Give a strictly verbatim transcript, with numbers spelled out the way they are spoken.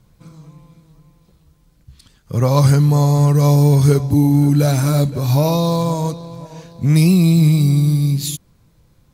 راه ما راه بولهب ها نیست.